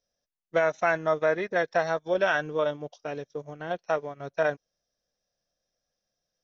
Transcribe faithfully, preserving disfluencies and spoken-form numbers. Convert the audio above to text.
و فناوری در تحول انواع مختلف هنر تواناتر می‌کنند.